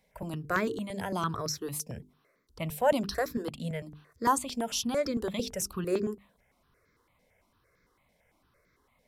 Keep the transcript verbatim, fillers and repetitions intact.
bei ihnen Alarm auslösten. Denn vor dem Treffen mit ihnen las ich noch schnell den Bericht des Kollegen